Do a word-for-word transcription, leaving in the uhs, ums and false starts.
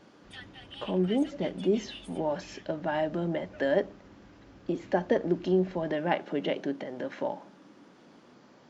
Convinced that this was a viable method, it started looking for the right project to tender for.